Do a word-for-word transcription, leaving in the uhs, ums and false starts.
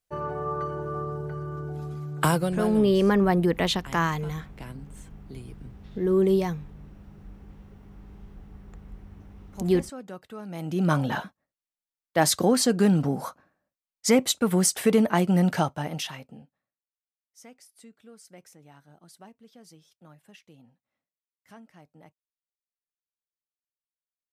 พรุ่งนี้มันวันหยุดราชการนะรู้หรือยังหยุด Professor Doktor Mandy Mangler Das große Gyn-Buch Selbstbewusst für den eigenen Körper entscheiden Sex, Zyklus, Wechseljahre aus weiblicher Sicht neu verstehen Krankheiten